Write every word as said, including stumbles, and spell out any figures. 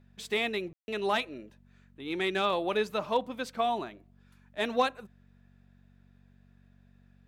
understanding, being enlightened, that ye may know what is the hope of his calling, and what